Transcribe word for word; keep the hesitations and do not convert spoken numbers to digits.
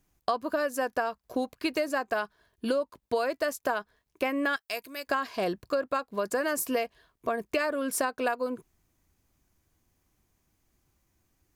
अपघात जाता, खूब कितें जाता, लोक पळयत आसता केन्ना एकामेकां हेल्प करपाक वचनासले पण त्या रुल्साक लागून